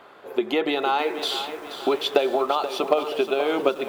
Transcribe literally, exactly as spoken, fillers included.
the Gibeonites, which they were not supposed to do, but the